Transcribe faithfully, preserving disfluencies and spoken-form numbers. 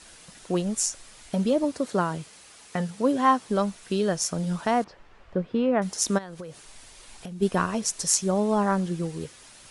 wings and be able to fly, and will have long feelers on your head to hear and to smell with, and big eyes to see all around you with.